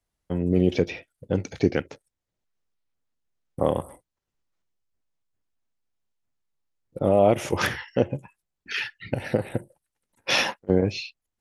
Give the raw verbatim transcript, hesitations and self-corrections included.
مين يبتدي؟ انت ابتدي انت. اه. اه عارفه. ماشي.